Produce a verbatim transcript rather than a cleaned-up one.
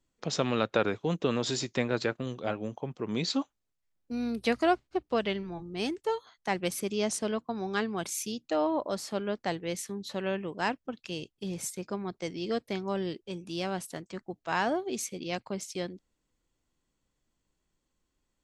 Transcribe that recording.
Pasamos la tarde juntos. No sé si tengas ya con- algún compromiso. Mm, Yo creo que por el momento tal vez sería solo como un almuercito o solo tal vez un solo lugar porque este, como te digo, tengo el, el día bastante ocupado y sería cuestión